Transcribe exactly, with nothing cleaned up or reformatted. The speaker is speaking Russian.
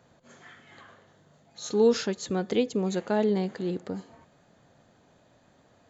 слушать смотреть музыкальные клипы